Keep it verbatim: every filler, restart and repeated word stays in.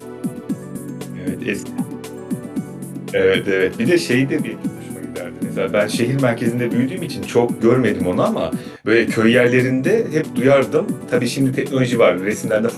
Evet, eski Evet, evet. Bir de şey de benim hoşuma giderdi. Mesela ben şehir merkezinde büyüdüğüm için çok görmedim onu ama böyle köy yerlerinde hep duyardım. Tabii şimdi teknoloji var. Resimlerde